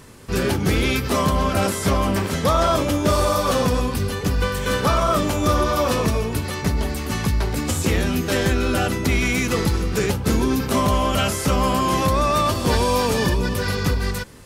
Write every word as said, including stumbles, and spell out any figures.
De mi corazón. Oh, oh, oh, oh. Siente el latido de tu corazón.